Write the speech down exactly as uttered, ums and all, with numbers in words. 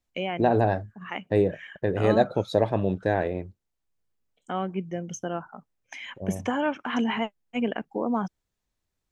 لا يعني. لا، صح. هي هي اه. الأكوا بصراحة ممتعة يعني. اه جدا بصراحة. بس اه. تعرف احلى حاجة الاكوا مع